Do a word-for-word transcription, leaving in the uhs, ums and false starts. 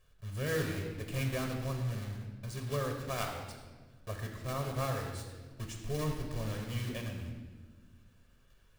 And verily there came down upon him as it were a cloud, like a cloud of arrows, which poureth upon a new enemy.